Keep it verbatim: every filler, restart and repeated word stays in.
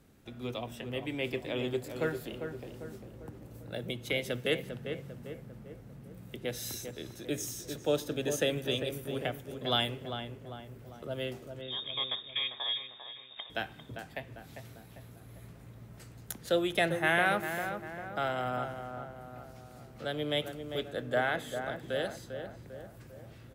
a good option. Maybe make it a little bit curvy. Let me change a bit, a bit, a bit, a bit, because it's, it's supposed to be the same thing if we have line, line, line. So let me, let me, that, that, okay. So we can have, uh, let me make it with a dash like this.